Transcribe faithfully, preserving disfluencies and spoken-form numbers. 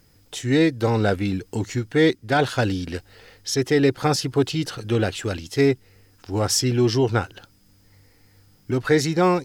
Tué dans la ville occupée d'Al-Khalil. C'étaient les principaux titres de l'actualité. Voici le journal. Le président